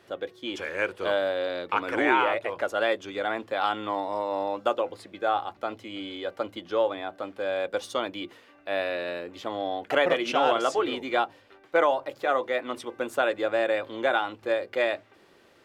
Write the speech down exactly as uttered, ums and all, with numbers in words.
per chi certo. eh, come lui e, e Casaleggio chiaramente hanno dato la possibilità a tanti, a tanti giovani, a tante persone di eh, diciamo credere di nuovo nella politica, però è chiaro che non si può pensare di avere un garante che